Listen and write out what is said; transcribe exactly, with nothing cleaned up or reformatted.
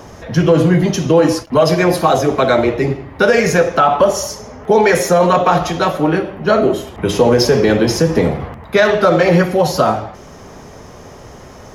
de dois mil e vinte e dois. Nós iremos fazer o pagamento em três etapas, começando a partir da folha de agosto. O pessoal recebendo em setembro. Quero também reforçar